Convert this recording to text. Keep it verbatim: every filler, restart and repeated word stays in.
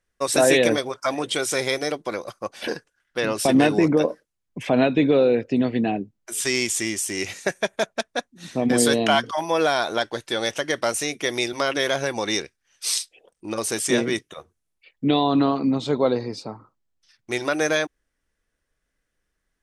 No sé Está si es que me bien. gusta mucho ese género, pero, pero sí me gusta. Fanático, fanático de Destino Final. Sí, sí, sí. Está muy Eso está bien. como la, la cuestión esta que pasa y que mil maneras de morir. No sé si has Sí. visto. No, no, no sé cuál es esa. Mil maneras de